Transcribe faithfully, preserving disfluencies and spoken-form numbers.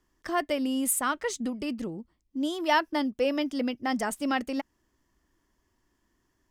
ಖಾತೆಲಿ ಸಾಕಷ್ಟ್ ದುಡ್ಡಿದ್ರೂ ನೀವ್ಯಾಕ್ ನನ್ ಪೇಮೆಂಟ್ ಲಿಮಿಟ್‌ನ ಜಾಸ್ತಿ ಮಾಡ್ತಿಲ್ಲ?